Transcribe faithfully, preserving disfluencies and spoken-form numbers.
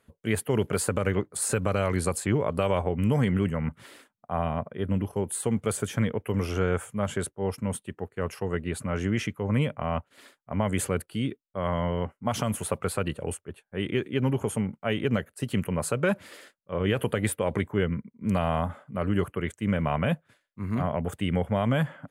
priestoru pre seba, sebarealizáciu a dáva ho mnohým ľuďom. A jednoducho som presvedčený o tom, že v našej spoločnosti, pokiaľ človek je snaživý, šikovný a, a má výsledky, a má šancu sa presadiť a uspieť. Hej, jednoducho som aj jednak cítim to na sebe. Ja to takisto aplikujem na, na ľuďoch, ktorých v tíme máme, mm-hmm. a, alebo v tímoch máme.